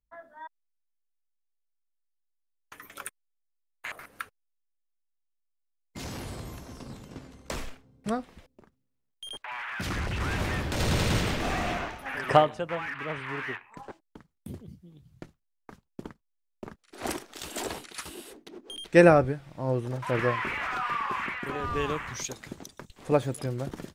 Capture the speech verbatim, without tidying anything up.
Ha? Kalçadan biraz vurdu. Gel abi ağzına pardon. Böyle D L O pushacak. Flash atıyorum ben.